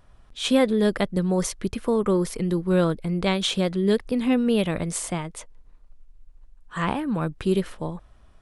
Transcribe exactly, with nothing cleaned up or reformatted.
She had looked at the most beautiful rose in the world, and then she had looked in her mirror and said, "I am more beautiful."